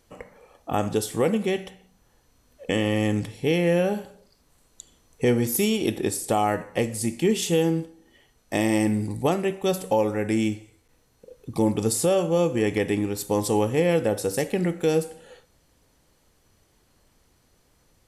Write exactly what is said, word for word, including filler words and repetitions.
I'm just running it, and here here we see it is start execution, and one request already gone to the server. We are getting response over here. That's the second request.